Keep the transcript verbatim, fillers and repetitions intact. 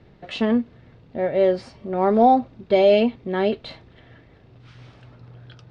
section. There is normal, day, night.